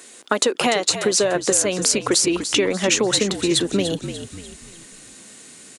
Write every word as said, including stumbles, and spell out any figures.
I took care to preserve the same secrecy during her short interviews with me.